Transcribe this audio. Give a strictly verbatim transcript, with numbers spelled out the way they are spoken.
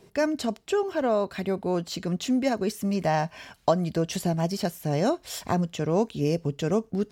감 접종하러 가려고 지금 준비하고 있습니다. 언니도 주사 맞으셨어요? 아무쪼록 예 모쪼록